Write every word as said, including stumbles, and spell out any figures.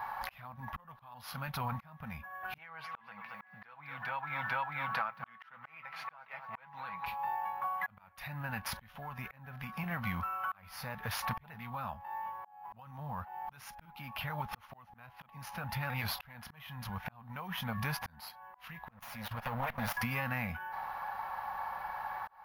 Cowden Protocol Cemento and Company. Here is the link, w w w dot nutramadex dot e c web link. About ten minutes before the end of the interview, I said a stupidity well. One more, the spooky care with the fourth method, instantaneous transmissions without notion of distance, frequencies with a witness D N A.